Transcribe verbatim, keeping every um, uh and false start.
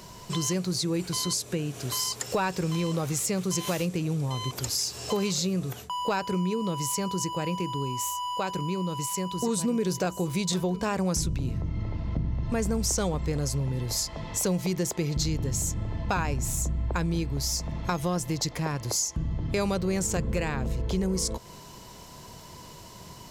duzentos e oito suspeitos, quatro mil novecentos e quarenta e um óbitos. Corrigindo, quatro mil novecentos e quarenta e dois, quatro mil novecentos e quarenta e três. Os números da Covid voltaram a subir. Mas não são apenas números. São vidas perdidas, pais, amigos, avós dedicados. É uma doença grave que não escolhe.